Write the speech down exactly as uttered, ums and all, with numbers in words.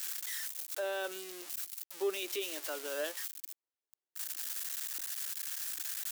um, bonitinha, estás a ver?